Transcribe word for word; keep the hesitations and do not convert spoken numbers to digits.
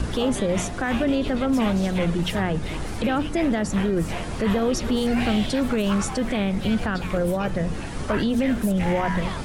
cases, carbonate of ammonia may be tried. It often does good, the dose being from two grains to ten in cup for water, or even plain water.